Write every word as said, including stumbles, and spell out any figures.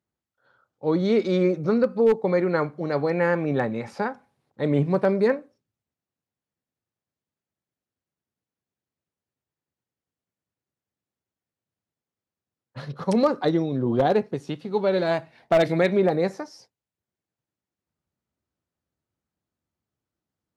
Oye, ¿y dónde puedo comer una una buena milanesa? ¿Ahí mismo también? ¿Cómo? ¿Hay un lugar específico para la para comer milanesas?